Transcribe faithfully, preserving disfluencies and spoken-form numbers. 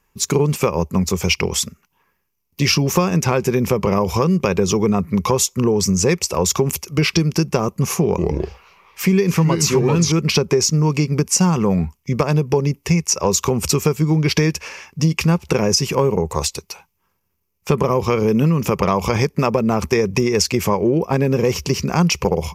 Grundverordnung zu verstoßen. Die Schufa enthalte den Verbrauchern bei der sogenannten kostenlosen Selbstauskunft bestimmte Daten vor. Viele Informationen würden stattdessen nur gegen Bezahlung über eine Bonitätsauskunft zur Verfügung gestellt, die knapp dreißig Euro kostet. Verbraucherinnen und Verbraucher hätten aber nach der D S G V O einen rechtlichen Anspruch